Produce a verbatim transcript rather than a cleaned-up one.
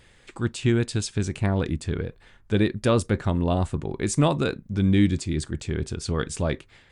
gratuitous physicality to it that it does become laughable. It's not that the nudity is gratuitous or it's like